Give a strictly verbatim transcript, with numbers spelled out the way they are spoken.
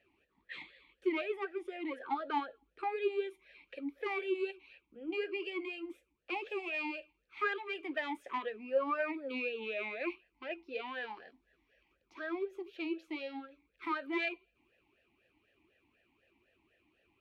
Today's episode is all about parties, confetti, new beginnings, aka how to make the best out of your new year. Heck yeah. Times have changed, so have they?